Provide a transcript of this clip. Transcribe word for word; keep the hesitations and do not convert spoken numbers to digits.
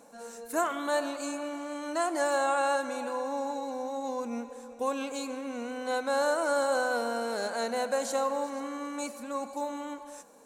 فاعمل إننا عاملون قل إنما أنا بشر مثلكم